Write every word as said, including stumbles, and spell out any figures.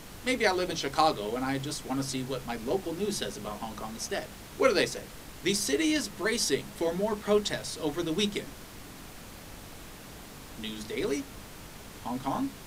Maybe I live in Chicago and I just want to see what my local news says about Hong Kong instead. What do they say? The city is bracing for more protests over the weekend. News Daily? Hong Kong?